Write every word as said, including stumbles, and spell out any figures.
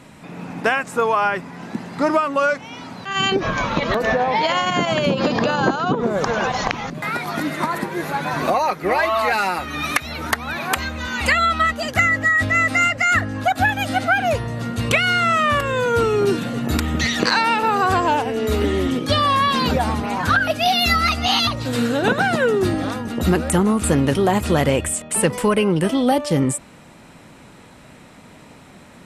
That's the way. Good one, Luke. Um, yay, good go. Oh, great job. Go on, Monkey, go, go, go, go, go. Keep running, keep running. Go. Ah. Yay. I did, I did. McDonald's and Little Athletics, supporting little legends.